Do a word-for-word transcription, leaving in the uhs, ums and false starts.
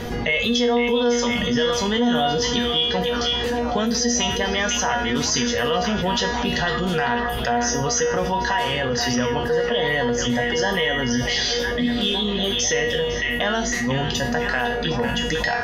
É, em geral, todas as ações elas são venenosas e picam quando se sentem ameaçadas, ou seja, elas não vão te picar do nada, tá? Se você provocar elas, fizer alguma coisa pra elas, tentar pisar nelas e, e etcétera, elas vão te atacar e vão te picar.